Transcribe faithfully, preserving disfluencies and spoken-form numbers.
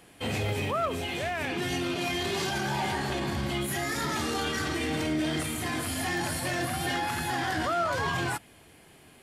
Woo! Yeah!